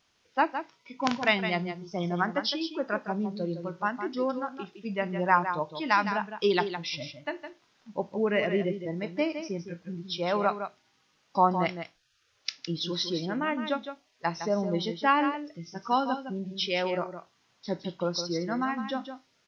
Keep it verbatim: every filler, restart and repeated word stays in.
che comprende antisei novantacinque, trattamento rimpolpante giorno, il fiderdirato occhi e labbra e la coscette, oppure Ride Fermete, sempre quindici euro con il suo siero in omaggio, la serum vegetale, stessa cosa, quindici euro, c'è il piccolo siero in omaggio,